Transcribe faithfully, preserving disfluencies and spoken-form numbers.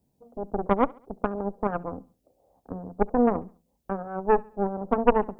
торговать специальную слабую. Почему? Вот, на самом деле, это